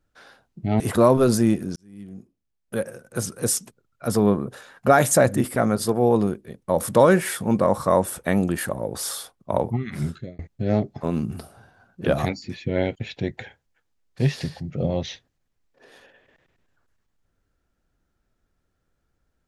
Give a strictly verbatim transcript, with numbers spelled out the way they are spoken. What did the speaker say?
Ja, Ich glaube, sie, sie, äh, es, es, also gleichzeitig kam es sowohl auf Deutsch und auch auf Englisch aus. Au- hm, okay. Ja, Und du ja, kennst dich ja richtig, richtig gut aus.